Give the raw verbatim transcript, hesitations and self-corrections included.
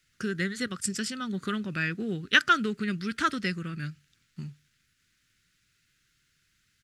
그 냄새 막 진짜 심한 거 그런 거 말고 약간 너 그냥 물 타도 돼 그러면. 어.